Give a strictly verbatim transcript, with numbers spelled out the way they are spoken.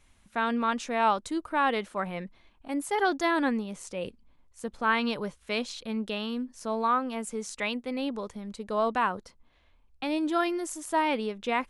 found Montreal too crowded for him, and settled down on the estate, supplying it with fish and game so long as his strength enabled him to go about, and enjoying the society of Jack